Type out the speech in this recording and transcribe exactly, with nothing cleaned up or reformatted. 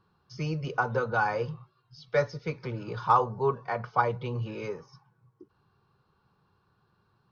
See the other guy, specifically how good at fighting he is.